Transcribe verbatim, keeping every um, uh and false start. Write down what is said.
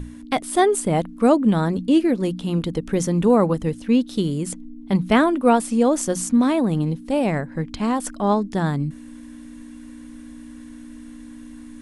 At sunset, Grognon eagerly came to the prison door with her three keys and found Graciosa smiling and fair, her task all done.